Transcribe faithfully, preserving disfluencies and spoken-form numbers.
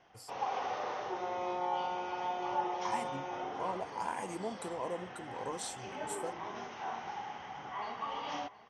بس عادي، آه لأ عادي ممكن أقرا، ممكن ما أقراش، مش فارقة.